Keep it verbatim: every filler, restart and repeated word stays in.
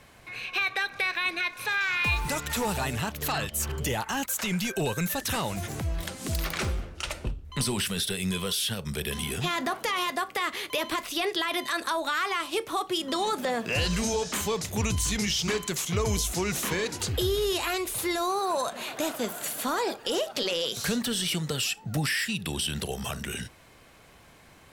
Herr Doktor Reinhard Pfalz. Doktor Reinhard Pfalz, der Arzt, dem die Ohren vertrauen. So, Schwester Inge, was haben wir denn hier? Herr Doktor, Herr Doktor, der Patient leidet an auraler Hip-Hopidose. Äh, du Opfer, produzier mich nicht, der Flow ist voll fett. Ih, ein Floh, das ist voll eklig. Könnte sich um das Bushido-Syndrom handeln.